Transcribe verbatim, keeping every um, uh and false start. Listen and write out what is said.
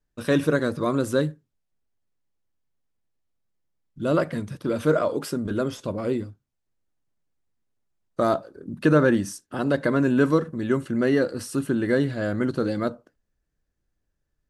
تخيل الفرقه كانت هتبقى عامله ازاي. لا لا، كانت هتبقى فرقه اقسم بالله مش طبيعيه. فكده باريس عندك كمان الليفر مليون في المية الصيف اللي جاي هيعملوا تدعيمات.